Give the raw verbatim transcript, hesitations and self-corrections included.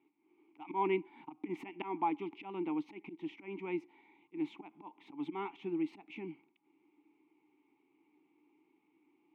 That morning, I'd been sent down by Judge Jelland. I was taken to Strangeways in a sweat box. I was marched to the reception.